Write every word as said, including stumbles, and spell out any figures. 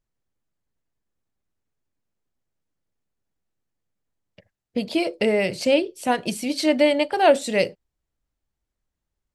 Peki e, şey sen İsviçre'de ne kadar süre